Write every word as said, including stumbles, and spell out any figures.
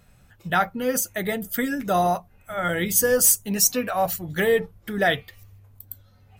Darkness again filled the uh, recess instead of grey twilight.